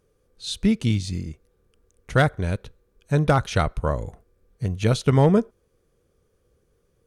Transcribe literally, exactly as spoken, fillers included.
Speakeasy, TrackNet, and DocShop Pro. In just a moment,